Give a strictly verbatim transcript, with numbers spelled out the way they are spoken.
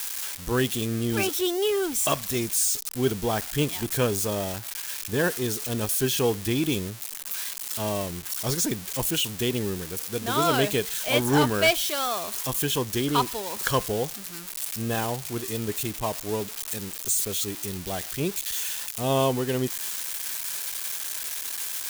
breaking news. Breaking news. Updates with Blackpink, yeah. because uh, there is an official dating. Um, I was gonna say official dating rumor. That, that no, doesn't make it a it's rumor. Official. Official dating couple, couple mm-hmm. now within the K-pop world, and especially in Blackpink. Um, we're gonna meet.